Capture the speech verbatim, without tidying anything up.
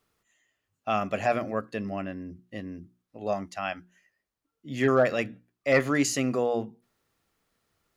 um, but haven't worked in one in, in a long time. You're right. Like every single